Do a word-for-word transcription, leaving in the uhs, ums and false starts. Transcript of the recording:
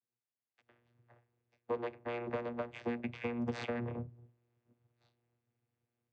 Public name that eventually became the surname.